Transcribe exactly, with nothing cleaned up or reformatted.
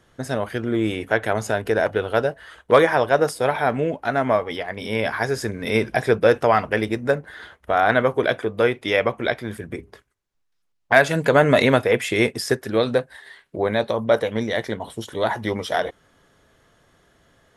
مثلا واخد لي فاكهه مثلا كده قبل الغدا، واجي على الغدا الصراحه مو انا ما يعني ايه، حاسس ان ايه الاكل الدايت طبعا غالي جدا، فانا باكل اكل الدايت يعني باكل الاكل اللي في البيت، علشان كمان ما ايه ما تعبش ايه الست الوالده، وانها تقعد بقى تعمل لي اكل مخصوص لوحدي ومش عارف